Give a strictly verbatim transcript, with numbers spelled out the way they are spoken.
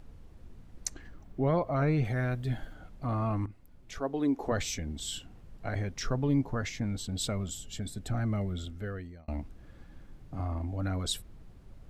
Well, I had um, troubling questions. I had troubling questions since I was since the time I was very young. Um, when I was